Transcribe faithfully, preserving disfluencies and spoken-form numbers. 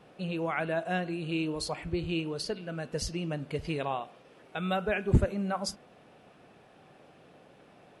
وعلى آله وصحبه وسلم تسليما كثيرا. أما بعد، فإن أصدق